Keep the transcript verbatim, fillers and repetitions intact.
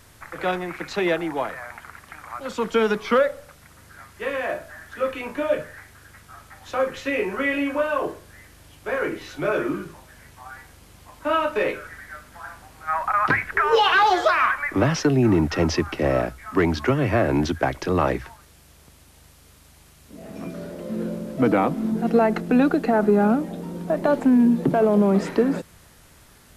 They're going in for tea anyway. This'll do the trick. Yeah, it's looking good. Soaks in really well. It's very smooth. Perfect. Wowza! Vaseline Intensive Care brings dry hands back to life. Madame? I'd like beluga caviar. A dozen bellon oysters.